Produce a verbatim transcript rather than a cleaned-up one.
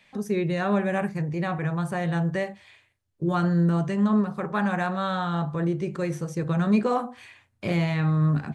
Posibilidad de volver a Argentina, pero más adelante, cuando tenga un mejor panorama político y socioeconómico, em,